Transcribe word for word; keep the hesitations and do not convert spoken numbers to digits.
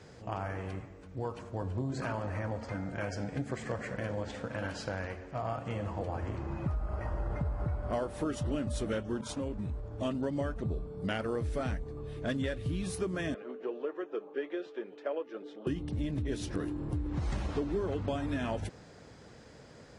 I worked for Booz Allen Hamilton as an infrastructure analyst for N S A uh, in Hawaii. Our first glimpse of Edward Snowden, unremarkable, matter of fact, and yet he's the man who delivered the biggest intelligence leak in history. The world by now